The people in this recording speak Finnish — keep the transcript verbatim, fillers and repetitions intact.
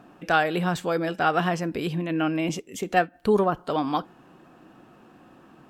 tai lihasvoimiltaan vähäisempi ihminen on, niin sitä turvattomammaksi